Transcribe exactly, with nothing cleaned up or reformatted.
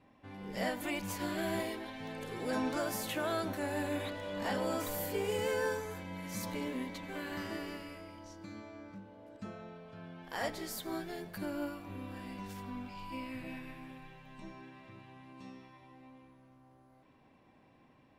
Every time the wind blows stronger, I will feel my spirit rise. I just wanna go away from here.